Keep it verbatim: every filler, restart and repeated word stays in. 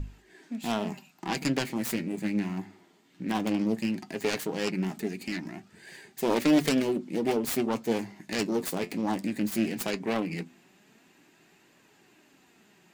Sure. Uh, I can definitely see it moving uh, now that I'm looking at the actual egg and not through the camera. So if anything, you'll, you'll be able to see what the egg looks like and what you can see inside growing it.